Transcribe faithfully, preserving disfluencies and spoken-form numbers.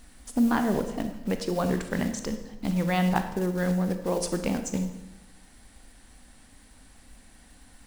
What's the matter with him? Mitya wondered for an instant, and he ran back to the room where the girls were dancing.